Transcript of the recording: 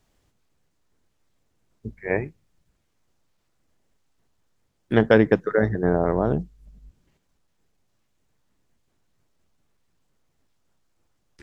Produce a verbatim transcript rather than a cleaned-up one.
Ok. Una caricatura en general, ¿vale?